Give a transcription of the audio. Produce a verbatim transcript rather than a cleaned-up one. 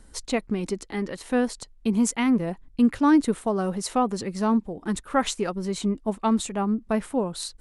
checkmated and at first, in his anger, inclined to follow his father's example and crush the opposition of Amsterdam by force.